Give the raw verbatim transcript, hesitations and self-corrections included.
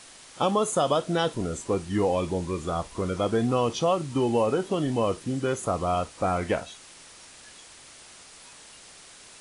اما سبت نتونست با دیو آلبوم رو ضبط کنه و به ناچار دوباره تونی مارتین به سبت برگشت.